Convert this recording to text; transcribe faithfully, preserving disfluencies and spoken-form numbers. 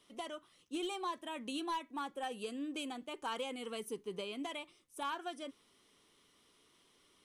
ಇದ್ದರು. ಇಲ್ಲಿ ಮಾತ್ರ ಡಿಮಾರ್ಟ್ ಮಾತ್ರ ಎಂದಿನಂತೆ ಕಾರ್ಯನಿರ್ವಹಿಸುತ್ತಿದೆ ಎಂದರೆ ಸಾರ್ವಜನಿಕ